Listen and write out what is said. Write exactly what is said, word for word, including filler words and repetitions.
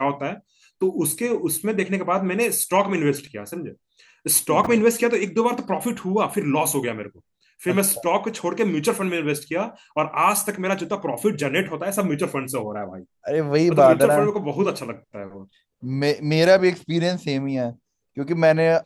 होता है, तो उसके उसमें देखने के बाद मैंने स्टॉक में इन्वेस्ट किया, समझे। स्टॉक में इन्वेस्ट किया तो एक दो बार तो प्रॉफिट हुआ, फिर लॉस हो गया मेरे को। फिर मैं स्टॉक को छोड़ के म्यूचुअल फंड में इन्वेस्ट किया, और आज तक मेरा जितना प्रॉफिट जनरेट होता है सब म्यूचुअल फंड से हो रहा है भाई। अरे वही तो बात है, म्यूचुअल फंड को बहुत अच्छा लगता है वो। मे, मेरा भी एक्सपीरियंस सेम ही है, क्योंकि मैंने